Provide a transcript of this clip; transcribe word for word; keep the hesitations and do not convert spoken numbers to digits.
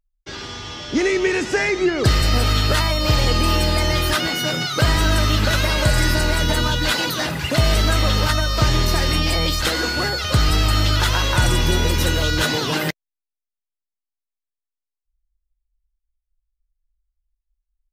You need me to save you!